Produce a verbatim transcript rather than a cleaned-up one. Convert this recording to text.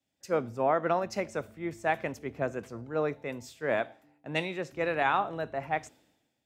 to absorb. It only takes a few seconds because it's a really thin strip. And then you just get it out and let the hex